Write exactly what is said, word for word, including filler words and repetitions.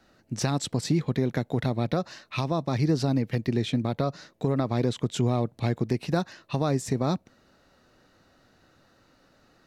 जाँचपछि होटेलका कोठाबाट हावा बाहिर जाने भेन्टिलेसनबाट कोरोना भाइरसको चुहावट भएको देखिँदा हवाई सेवा